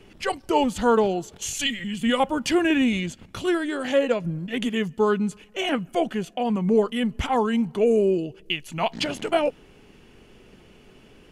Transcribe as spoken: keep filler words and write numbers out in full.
Jump those hurdles, seize the opportunities, clear your head of negative burdens, and focus on the more empowering goal. It's not just about